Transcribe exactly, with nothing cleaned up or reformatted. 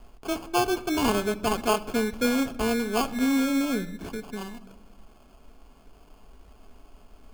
"Just what is the matter with that doctrine, please, and what do you mean?" she snapped.